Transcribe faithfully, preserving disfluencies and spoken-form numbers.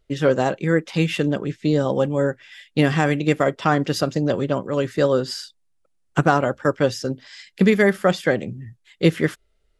or that irritation that we feel when we're, you know, having to give our time to something that we don't really feel is about our purpose, and it can be very frustrating. If you're